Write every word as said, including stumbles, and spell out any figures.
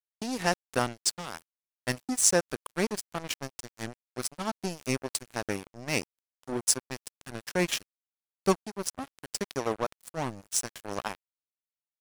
he had done time, and he said the greatest punishment to him was not being able to have a mate who would submit to penetration, though he was not particular what form the sexual act.